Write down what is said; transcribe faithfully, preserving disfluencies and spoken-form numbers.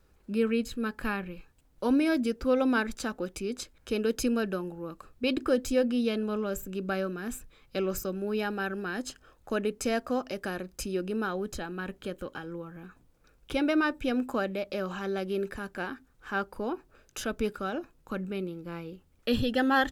gi rit makare. Omiyo ji thuolo mar chako tich kendo timo dongruok. Bidco tiyo gi yien molos gi biomass e loso muya mar mach kod teko e kar tiyo gi mauta mar ketho alwora. Kembe ma piem kode e ohala gin kaka Hako, Tropical kod Menengai. E higa mar